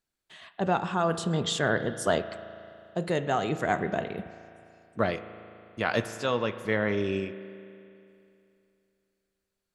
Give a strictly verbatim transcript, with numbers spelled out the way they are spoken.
about how to make sure it's like a good value for everybody. Right. Yeah, it's still like very